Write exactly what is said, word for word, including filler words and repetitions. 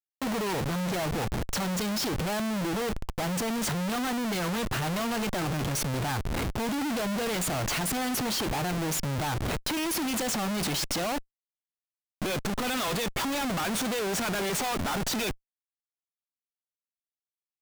으로 명기하고 전쟁 시 대한민국을 완전히 점령하는 내용을 반영하겠다고 밝혔습니다. 보도국 연결해서 자세한 소식 알아보겠습니다. 최인수 기자 전해주시죠. 네, 북한은 어제 평양 만수대 의사당에서 남측의